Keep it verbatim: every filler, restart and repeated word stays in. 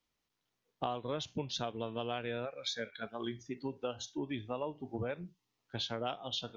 El responsable de l'àrea de recerca de l'Institut d'Estudis de l'Autogovern, que serà el secretari.